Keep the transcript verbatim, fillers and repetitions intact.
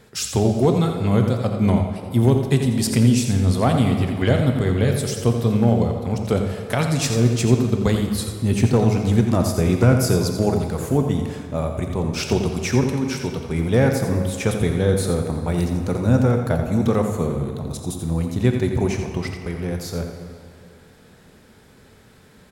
Что угодно, но это одно. И вот эти бесконечные названия, где регулярно появляется что-то новое, потому что каждый человек чего-то боится. Я читал уже девятнадцатая редакция сборника фобий, а, при том что-то вычеркивают, что-то появляется. Ну, сейчас появляется там, боязнь интернета, компьютеров, там, искусственного интеллекта и прочего, то, что появляется